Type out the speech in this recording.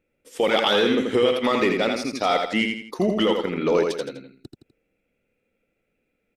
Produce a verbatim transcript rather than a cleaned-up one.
Vor der Alm hört man den ganzen Tag die Kuhglocken läuten.